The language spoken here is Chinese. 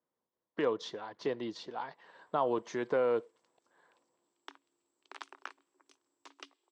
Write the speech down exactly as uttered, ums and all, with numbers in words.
build 起来，建立起来。那我觉得